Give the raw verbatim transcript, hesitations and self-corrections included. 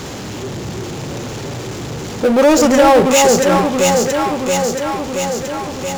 Угроза для общества.